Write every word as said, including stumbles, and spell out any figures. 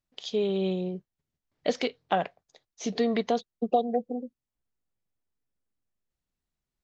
que es que, a ver, si tú invitas un montón de gente